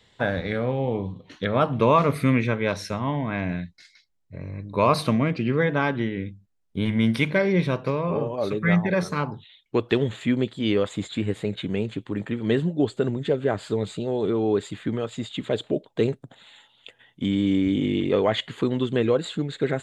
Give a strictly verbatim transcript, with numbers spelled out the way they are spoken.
É, eu, eu adoro filmes de aviação, é, é, gosto muito, de verdade. E me indica aí, já tô Ó, super legal. interessado. Pô, tem um filme que eu assisti recentemente, por incrível, mesmo gostando muito de aviação, assim, eu, eu- esse filme eu assisti faz pouco tempo e eu acho que foi um dos melhores filmes que eu já